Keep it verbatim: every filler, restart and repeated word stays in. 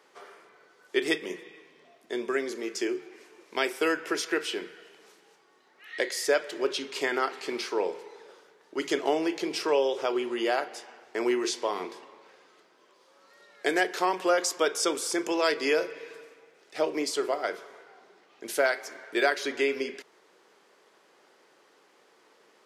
It hit me and brings me to my third prescription. Accept what you cannot control. We can only control how we react and we respond. And that complex but so simple idea helped me survive. In fact, it actually gave me